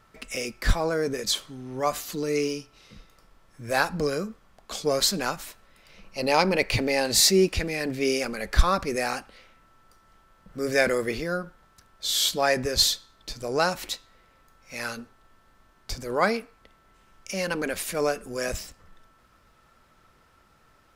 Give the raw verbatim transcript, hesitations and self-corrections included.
a color that's roughly that blue, close enough. And now I'm going to Command C, Command V. I'm going to copy that, move that over here, slide this to the left and to the right, and I'm going to fill it with